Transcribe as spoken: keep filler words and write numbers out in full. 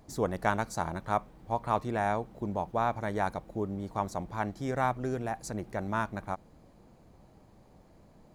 ส่วนในการรักษานะครับเพราะคราวที่แล้วคุณบอกว่าภรรยากับคุณมีความสัมพันธ์ที่ราบรื่นและสนิทกันมากนะครับ